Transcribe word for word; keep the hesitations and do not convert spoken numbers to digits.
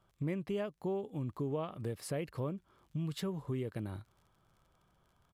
ᱢᱮᱱᱛᱮᱭᱟᱜ ᱠᱚ ᱩᱱᱠᱩᱣᱟᱜ ᱳᱭᱮᱵᱽᱥᱟᱭᱤᱴ ᱠᱷᱚᱱ ᱢᱩᱪᱷᱟᱹᱣ ᱦᱩᱭ ᱟᱠᱟᱱᱟ ᱾